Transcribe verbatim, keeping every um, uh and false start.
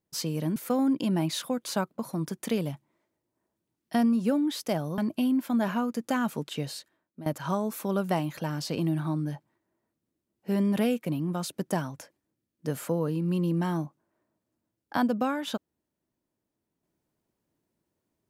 telefoon in mijn schortzak begon te trillen. Een jong stel aan een van de houten tafeltjes met halfvolle wijnglazen in hun handen. Hun rekening was betaald, de fooi minimaal. Aan de bar zat